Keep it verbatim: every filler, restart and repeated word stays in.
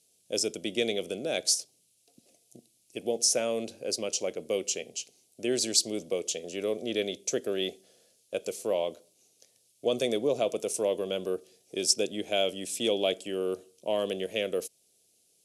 as at the beginning of the next, it won't sound as much like a bow change. There's your smooth bow change. You don't need any trickery at the frog. One thing that will help with the frog, remember, is that you have, you feel like your arm and your hand are